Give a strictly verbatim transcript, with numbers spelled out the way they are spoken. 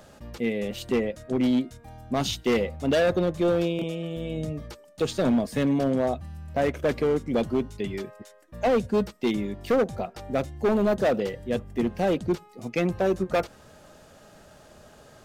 えー、しておりまして、まあ、大学の教員としてのまあ専門は体育科教育学っていう、体育っていう教科、学校の中でやってる体育、保健体育科